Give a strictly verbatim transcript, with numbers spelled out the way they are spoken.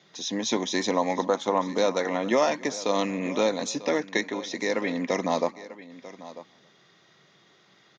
siis missuguse iseloomuga peaks olema peategelane Joe, kes on tõeline sitakott, kõike vusti keerav inimtornado.